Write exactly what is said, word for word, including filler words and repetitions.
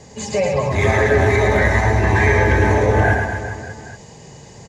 Stable.